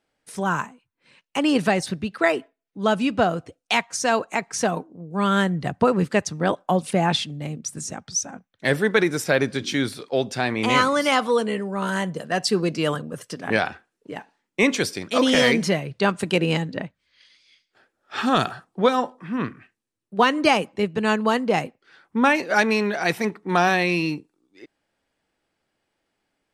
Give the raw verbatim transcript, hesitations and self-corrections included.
fly. Any advice would be great. Love you both. X O X O, Rhonda. Boy, we've got some real old-fashioned names this episode. Everybody decided to choose old-timey names. Alan, Evelyn, and Rhonda. That's who we're dealing with today. Yeah. Yeah. Interesting. And okay. Iende. Don't forget Iende. Huh. Well, hmm. One date. They've been on one date. My, I mean, I think my